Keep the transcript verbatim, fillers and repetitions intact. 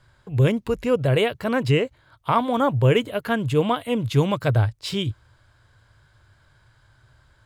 ᱵᱟᱹᱧ ᱯᱟᱹᱛᱭᱟᱹᱣ ᱫᱟᱲᱮᱭᱟᱜ ᱠᱟᱱᱟ ᱡᱮ ᱟᱢ ᱚᱱᱟ ᱵᱟᱹᱲᱤᱡ ᱟᱠᱟᱱ ᱡᱚᱢᱟᱜ ᱮᱢ ᱡᱚᱢ ᱟᱠᱟᱫᱟ ᱾ ᱪᱷᱤ !